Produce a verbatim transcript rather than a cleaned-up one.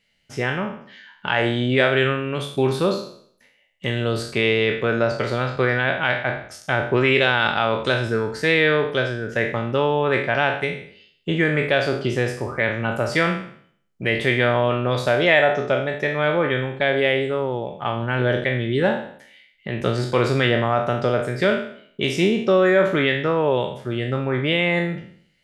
anciano. Ahí abrieron unos cursos en los que pues las personas podían a- a- acudir a, a clases de boxeo, clases de taekwondo, de karate, y yo en mi caso quise escoger natación. De hecho yo no sabía, era totalmente nuevo, yo nunca había ido a una alberca en mi vida, entonces por eso me llamaba tanto la atención. Y sí, todo iba fluyendo, fluyendo muy bien.